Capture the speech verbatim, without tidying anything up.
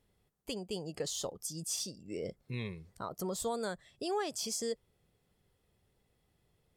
订定一个手机契约。嗯，好，怎么说呢？因为其实